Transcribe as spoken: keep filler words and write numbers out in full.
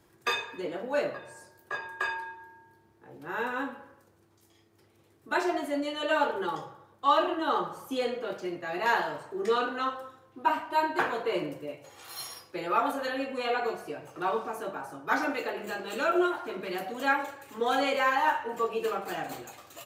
de los huevos. Ahí va. Vayan encendiendo el horno. Horno ciento ochenta grados. Un horno bastante potente. Pero vamos a tener que cuidar la cocción. Vamos paso a paso. Vayan precalentando el horno. Temperatura moderada, un poquito más para arriba.